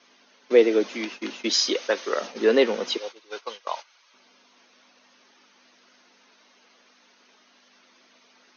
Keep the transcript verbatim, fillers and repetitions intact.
为这个剧去去写的歌，我觉得那种的契合度就会更高。